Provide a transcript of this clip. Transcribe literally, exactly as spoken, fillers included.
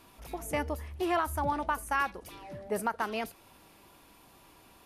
por cento em relação ao ano passado. Desmatamento